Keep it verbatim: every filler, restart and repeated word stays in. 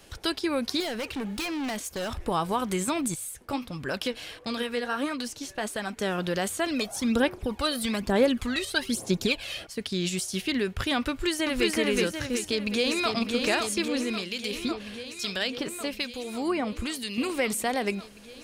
Tokiwoki avec le Game Master pour avoir des indices. Quand on bloque, on ne révélera rien de ce qui se passe à l'intérieur de la salle, mais Team Break propose du matériel plus sophistiqué, ce qui justifie le prix un peu plus élevé que les autres escape games. En tout cas, si vous aimez les défis, Team Break c'est fait pour vous, et en plus de nouvelles salles avec